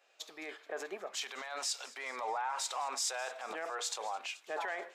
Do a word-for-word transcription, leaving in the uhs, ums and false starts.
to be as a Devo. She demands being the last on set and the yep. first to lunch. That's right.